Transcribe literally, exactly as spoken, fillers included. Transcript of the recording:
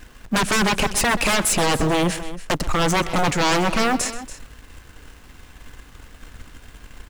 My father kept two accounts here, I believe, a deposit and a drawing account.